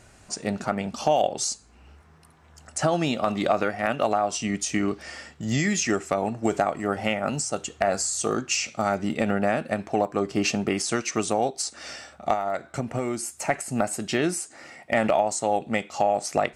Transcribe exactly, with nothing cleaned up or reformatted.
incoming calls. Tell Me, on the other hand, allows you to use your phone without your hands, such as search uh, the internet and pull up location-based search results, uh, compose text messages, and also make calls like